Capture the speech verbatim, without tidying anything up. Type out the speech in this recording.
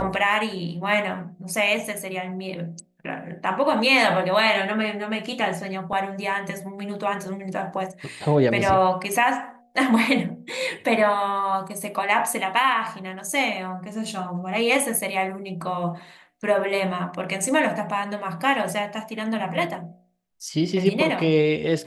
comprar y bueno, no sé, ese sería el miedo. Pero tampoco miedo, porque bueno, no me, no me quita el sueño jugar un día antes, un minuto antes, un minuto después. Uy, a mí sí. Pero quizás, bueno, pero que se colapse la página, no sé, o qué sé yo, por ahí ese sería el único problema, porque encima lo estás pagando más caro, o sea, estás tirando la plata, Sí, sí, el sí, dinero. porque es